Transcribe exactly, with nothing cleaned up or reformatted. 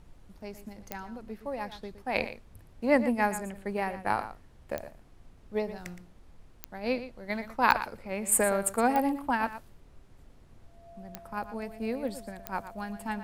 placing it down, but before we actually play, you didn't think I was going to forget about the rhythm, right? We're going to clap, okay? So let's go ahead and clap. I'm going to clap with you. We're just going to clap one time.